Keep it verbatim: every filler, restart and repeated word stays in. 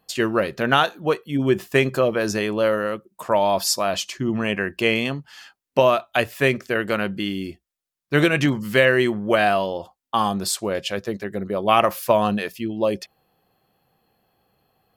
you're right. They're not what you would think of as a Lara Croft slash Tomb Raider game, but I think they're going to be, they're going to do very well on the Switch. I think they're going to be a lot of fun if you liked